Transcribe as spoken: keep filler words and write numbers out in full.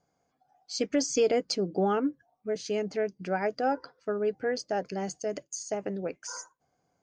She proceeded to Guam, where she entered dry dock for repairs that lasted seven weeks.